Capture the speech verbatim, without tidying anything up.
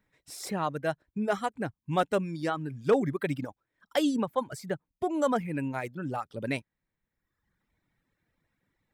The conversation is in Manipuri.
ꯁꯥꯕꯗ ꯅꯍꯥꯛꯅ ꯃꯇꯝ ꯌꯥꯝꯅ ꯂꯧꯔꯤꯕ ꯀꯔꯤꯒꯤꯅꯣ? ꯑꯩ ꯃꯐꯝ ꯑꯁꯤꯗ ꯄꯨꯡ ꯑꯃ ꯍꯦꯟꯅ ꯉꯥꯏꯗꯨꯅ ꯂꯥꯛꯂꯕꯅꯦ!